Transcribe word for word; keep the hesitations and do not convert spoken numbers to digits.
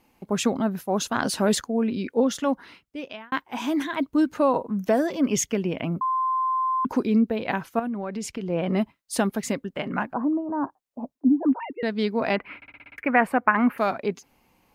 operationer ved Forsvarets Højskole i Oslo, det er, at han har et bud på, hvad en eskalering kunne indebære for nordiske lande, som for eksempel Danmark. Og han mener, ligesom Peter Viggo, at vi skal være så bange for et